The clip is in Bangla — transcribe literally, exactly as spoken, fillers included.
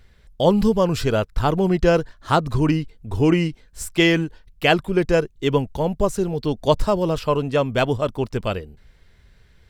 অন্ধ মানুষেরা থার্মোমিটার, হাতঘড়ি, ঘড়ি, স্কেল, ক্যালকুলেটর এবং কম্পাসের মতো কথা বলা সরঞ্জাম ব্যবহার করতে পারেন।